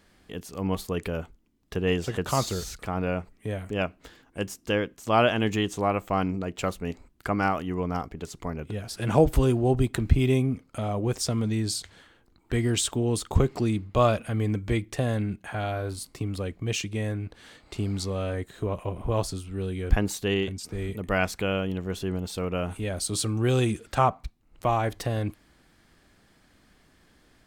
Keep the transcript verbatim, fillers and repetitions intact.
It's almost like a today's it's like a concert kind of. Yeah, yeah. It's there. It's a lot of energy. It's a lot of fun. Like, trust me, come out. You will not be disappointed. Yes, and hopefully we'll be competing uh, with some of these bigger schools quickly. But I mean, the Big Ten has teams like Michigan, teams like who who else is really good? Penn State, Penn State, Nebraska, University of Minnesota. Yeah, so some really top five, ten.